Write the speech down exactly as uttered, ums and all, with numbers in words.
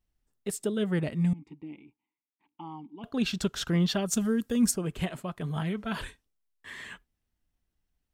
It's delivered at noon today. Um, luckily, she took screenshots of everything, so they can't fucking lie about it.